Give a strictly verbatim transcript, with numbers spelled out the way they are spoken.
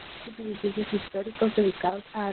Los edificios históricos dedicados a